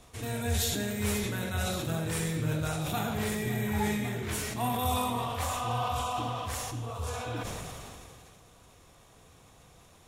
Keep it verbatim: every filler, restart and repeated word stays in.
نوشته‌ای من الغریب للحبیب. آقا